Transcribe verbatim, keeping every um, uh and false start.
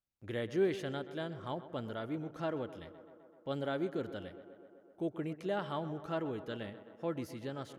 ग्रॅज्युएशनांतल्यान हांव पंदरावी मुखार वतलें. पंदरावी करतलें. कोंकणींतल्या हांव मुखार वयतलें, हो डिसिजन आसलो.